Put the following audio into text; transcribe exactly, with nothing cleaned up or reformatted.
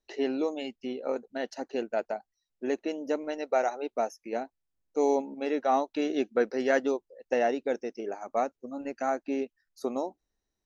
खेलों में ही थी और मैं अच्छा खेलता था। लेकिन जब मैंने बारहवीं पास किया तो मेरे गांव के एक भ- भैया जो तैयारी करते थे इलाहाबाद, उन्होंने कहा कि सुनो,